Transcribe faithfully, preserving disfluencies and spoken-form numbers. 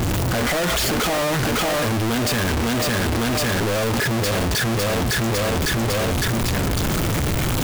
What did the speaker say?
I parked the car, the car, and went in, went in, went in. Well content, well content, well content, well content.